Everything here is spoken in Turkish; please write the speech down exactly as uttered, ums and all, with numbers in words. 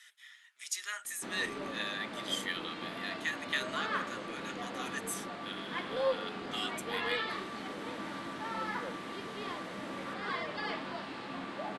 Vigilantizme e, girişiyor abi. Yani kendi kendine hakikaten böyle adalet e, dağıtmayı